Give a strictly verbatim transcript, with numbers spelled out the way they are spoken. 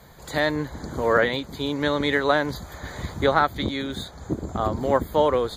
ten or an eighteen millimeter lens, you'll have to use uh, more photos